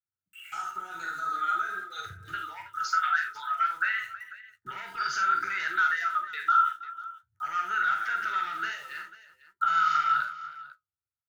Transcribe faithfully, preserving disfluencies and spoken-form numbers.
சாப்பிடுறதுனால இந்த low pressure ஆயிருக்கும். அதாவது லோ பிரஷருக்கு என்ன அடையாளம் அப்படின்னா, அதாவது ரத்தத்துல வந்து